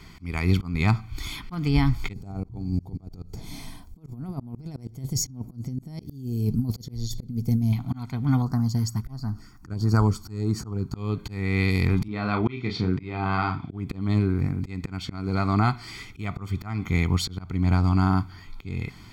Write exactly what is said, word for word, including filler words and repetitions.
Miralles, bon dia. Bon dia. Què tal, com, com va tot? Pues bueno, va molt bé, la veritat, estic molt contenta i moltes gràcies per invitar-me una, una volta més a esta casa. Gràcies a vostè i sobretot eh, el dia d'avui, que és el dia vuit eme, el, el Dia Internacional de la Dona, i aprofitant que vostè és la primera dona que